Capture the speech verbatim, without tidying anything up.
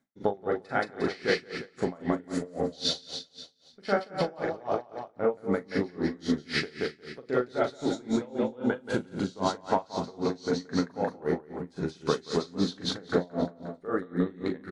of rectangular shape for my uniforms, which I don't like. I often make jewelry using shape, but there's absolutely no limit to the design possibilities that you can incorporate into this bracelet. This can go on very unique